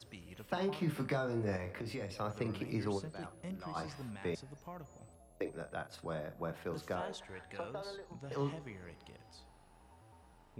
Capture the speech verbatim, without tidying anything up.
speed of Thank the you for going there, because yes, I think the it is all about life. The mass of the particle. I think that that's where, where Phil's going. The faster it goes, so the little... heavier it gets.